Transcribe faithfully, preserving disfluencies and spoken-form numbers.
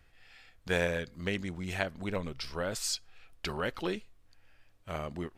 that maybe we have we don't address directly. Uh, we're